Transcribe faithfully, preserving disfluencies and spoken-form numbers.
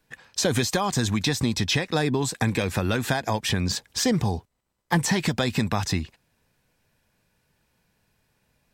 So for starters, we just need to check labels and go for low-fat options. Simple. And take a bacon butty.